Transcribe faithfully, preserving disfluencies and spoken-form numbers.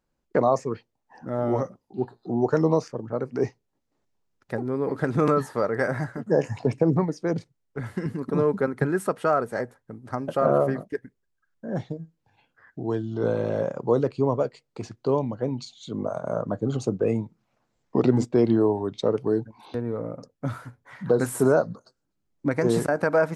كان عصبي و... اه و... وكان لونه اصفر مش عارف ليه. كان لونه كان لونه اصفر كان كان لونه مصفر. كان كان كان لسه بشعر ساعتها، كان عنده شعر خفيف اه. كده. وال بقول لك يومها بقى كسبتهم، ما كانش ما, ما كانوش مصدقين، والريمستيريو ومش عارف ايه. ايوه. بس بس لا. ما كانش إيه. ساعتها بقى في